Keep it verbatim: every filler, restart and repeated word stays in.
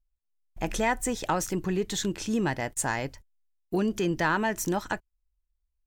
erklärt sich aus dem politischen Klima der Zeit und den damals noch